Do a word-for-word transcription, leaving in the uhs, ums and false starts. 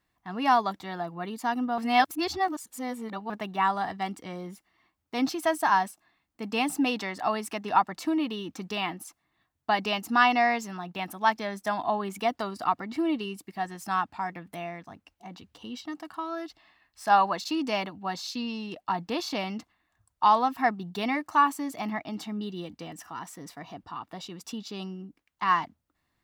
And we all looked at her like, what are you talking about? Now, says what the gala event is. Then she says to us, the dance majors always get the opportunity to dance, but dance minors and like dance electives don't always get those opportunities because it's not part of their like education at the college. So what she did was she auditioned all of her beginner classes and her intermediate dance classes for hip hop that she was teaching at